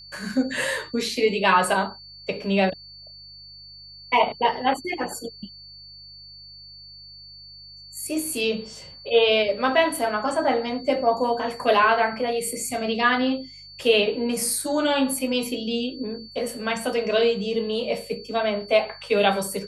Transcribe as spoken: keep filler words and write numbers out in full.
uscire di casa, tecnicamente. Eh, la, la sera sì. Sì, sì, E- ma pensa, è una cosa talmente poco calcolata anche dagli stessi americani che nessuno in sei mesi lì mh, è mai stato in grado di dirmi effettivamente a che ora fosse il